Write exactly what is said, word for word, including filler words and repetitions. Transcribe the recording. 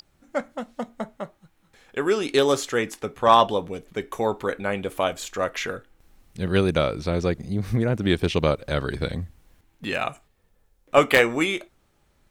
It really illustrates the problem with the corporate nine to five structure. It really does. I was like, you, you don't have to be official about everything. Yeah. Okay, we